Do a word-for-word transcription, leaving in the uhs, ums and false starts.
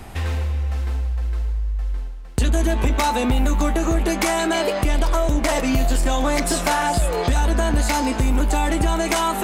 ਜਦੋਂ ਜੱਫੀ ਪਾਵੇ ਮੈਨੂੰ ਗੁੱਟ ਗੁੱਟ ਕੇ ਮੈਂ ਵੀ ਕਹਿੰਦਾ oh baby you just going too fast ਪਿਆਰ ਦਾ ਨਿਸ਼ਾਨੀ ਤੈਨੂੰ ਚੜ ਜਾਵੇਗਾ